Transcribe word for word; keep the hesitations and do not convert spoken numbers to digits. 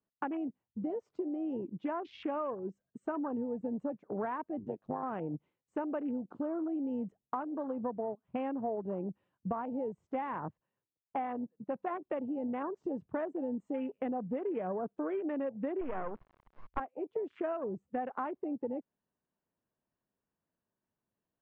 I mean, this to me just shows someone who is in such rapid decline, somebody who clearly needs unbelievable hand-holding by his staff. And the fact that he announced his presidency in a video, a three-minute video, uh, it just shows that I think the next